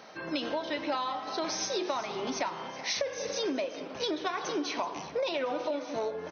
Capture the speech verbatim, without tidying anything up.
闽国水漂受西方的影响，设计精美，印刷精巧，内容丰富。